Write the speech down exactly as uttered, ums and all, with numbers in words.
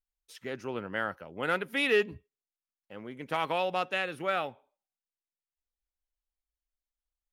schedule in America. Went undefeated, and we can talk all about that as well.